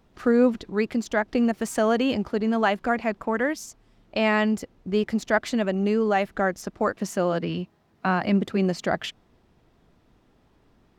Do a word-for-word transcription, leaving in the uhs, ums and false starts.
approved reconstructing the facility, including the lifeguard headquarters, and the construction of a new lifeguard support facility uh, in between the structure.